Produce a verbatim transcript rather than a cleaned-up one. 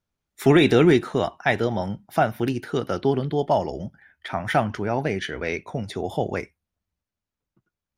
福瑞德瑞克、艾德蒙、范弗利特的多伦多暴龙，场上主要位置为控球后卫。